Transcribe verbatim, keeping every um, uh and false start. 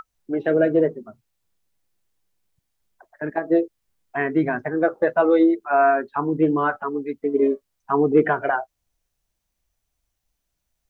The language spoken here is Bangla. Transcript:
তুমি সেগুলা গিয়ে দেখতে পারো। সেখানকার যে আহ, দীঘা, সেখানকার স্পেশাল ওই আহ সামুদ্রিক মাছ, সামুদ্রিক চিংড়ি, সামুদ্রিক কাঁকড়া।